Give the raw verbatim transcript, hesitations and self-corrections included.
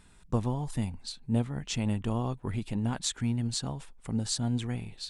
Above all things, never chain a dog where he cannot screen himself from the sun's rays.